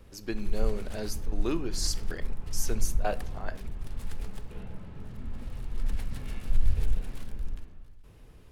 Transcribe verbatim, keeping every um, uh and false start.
has been known as the Lewis Spring since that time.